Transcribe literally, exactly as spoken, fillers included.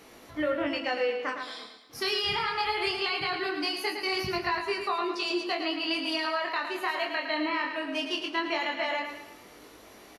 Load होने का wait था। सो so, ये रहा मेरा रिंग लाइट। आप लोग देख सकते हो इसमें काफ़ी फॉर्म चेंज करने के लिए दिया हुआ और काफ़ी सारे बटन है। आप लोग देखिए कितना प्यारा प्यारा